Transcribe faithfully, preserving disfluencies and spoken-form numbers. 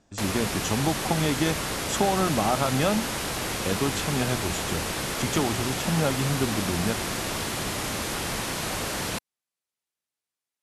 이벤트 전복콩에게 소원을 말하면 애도 참여해 보시죠. 직접 오셔서 참여하기 힘든 분들은요.